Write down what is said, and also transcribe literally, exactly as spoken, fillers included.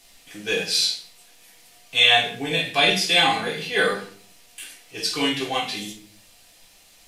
this. And when it bites down right here, it's going to want to